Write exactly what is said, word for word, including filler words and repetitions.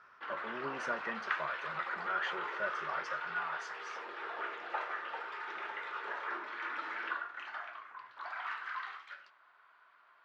are always identified on a commercial fertilizer analysis.